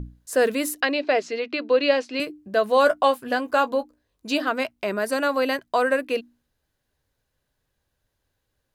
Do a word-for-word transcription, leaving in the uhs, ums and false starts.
service आनी facility बरी आसली the war of Lanka book जी हांवें एमॅझॉना वयल्यान ऑर्डर केल्ली